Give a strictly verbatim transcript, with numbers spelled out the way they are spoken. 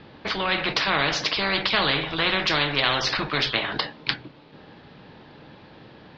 Floyd guitarist Kerry Kelly later joined the Alice Cooper's band.